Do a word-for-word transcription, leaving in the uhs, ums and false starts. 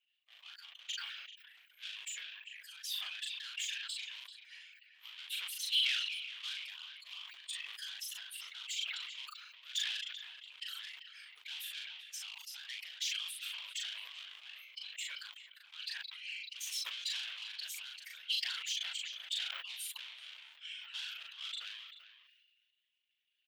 Darmstadt wurde aufgehoben.